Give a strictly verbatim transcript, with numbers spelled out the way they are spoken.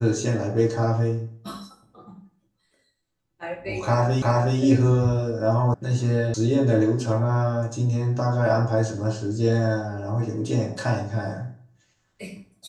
是先来杯咖啡，来杯咖啡，咖啡一喝，然后那些实验的流程啊，今天大概安排什么时间啊，然后邮件看一看。